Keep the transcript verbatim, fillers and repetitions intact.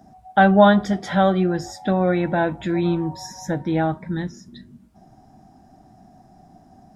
"I want to tell you a story about dreams," said the alchemist.